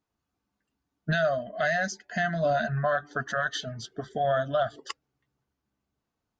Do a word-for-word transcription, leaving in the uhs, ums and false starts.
No, I asked Pamela and Mark for directions before I left.